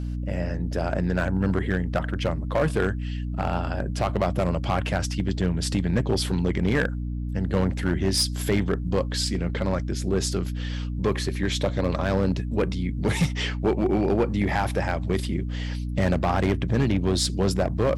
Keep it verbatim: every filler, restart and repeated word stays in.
And uh, and then I remember hearing Doctor John MacArthur uh, talk about that on a podcast he was doing with Stephen Nichols from Ligonier, and going through his favorite books, you know, kind of like this list of books. If you're stuck on an island, what do you what, what, what do you have to have with you? And A Body of Divinity was was that book.